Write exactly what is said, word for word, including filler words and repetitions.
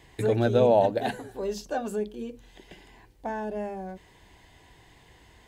Como aqui, a da Olga. Pois estamos aqui para